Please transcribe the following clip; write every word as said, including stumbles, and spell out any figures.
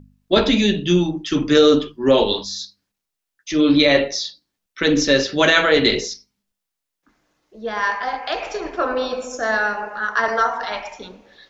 what do you do to build roles? Juliet, princess, whatever it is. Yeah, uh, acting for me, it's, uh, I love acting.